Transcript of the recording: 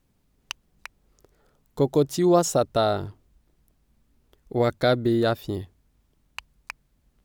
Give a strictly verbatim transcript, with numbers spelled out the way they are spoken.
Kokoti wasata wakabe yafia.